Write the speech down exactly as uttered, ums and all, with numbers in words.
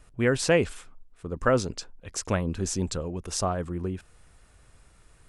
"We are safe, for the present," exclaimed Jacinto with a sigh of relief.